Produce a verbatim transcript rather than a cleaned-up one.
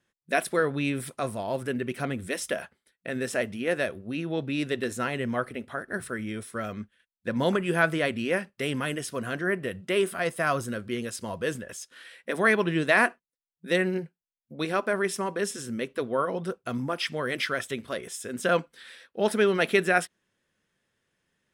That's where we've evolved into becoming Vista, and this idea that we will be the design and marketing partner for you from the moment you have the idea, day minus one hundred, to day five thousand of being a small business. If we're able to do that, then we help every small business and make the world a much more interesting place. And so ultimately, when my kids ask,